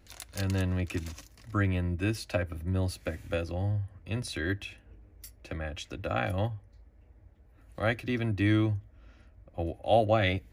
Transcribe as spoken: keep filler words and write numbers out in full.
And then we could bring in this type of mil-spec bezel insert to match the dial. Or I could even do a all white